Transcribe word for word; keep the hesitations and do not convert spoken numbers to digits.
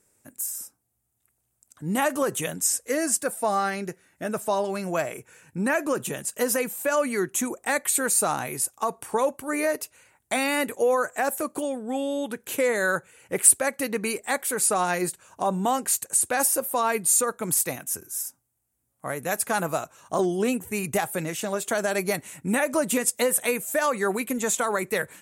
Negligence is defined in the following way. Negligence is a failure to exercise appropriate and or ethical ruled care expected to be exercised amongst specified circumstances. All right, that's kind of a, a lengthy definition. Let's try that again. Negligence is a failure. We can just start right there.